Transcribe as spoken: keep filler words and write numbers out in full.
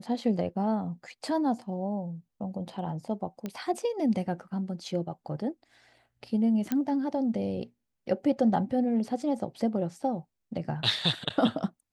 사실 내가 귀찮아서 그런 건 잘 안 써봤고, 사진은 내가 그거 한번 지워봤거든? 기능이 상당하던데, 옆에 있던 남편을 사진에서 없애버렸어, 내가.